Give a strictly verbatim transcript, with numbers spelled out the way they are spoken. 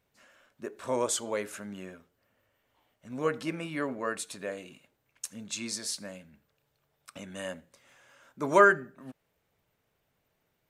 that pull us away from you. And Lord, give me your words today. In Jesus' name, amen. The word